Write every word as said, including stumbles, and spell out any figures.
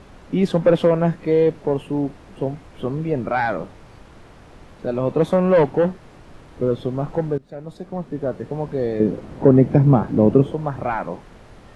Y son personas que por su son, son bien raros. O sea, los otros son locos, pero son más convencionales. No sé cómo explicarte, es como que conectas más. Los otros son más raros.